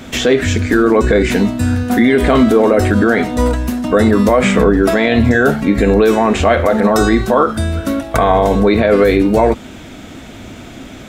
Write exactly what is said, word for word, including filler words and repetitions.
safe, secure location for you to come build out your dream. Bring your bus or your van here. You can live on site like an R V park. Um, we have a well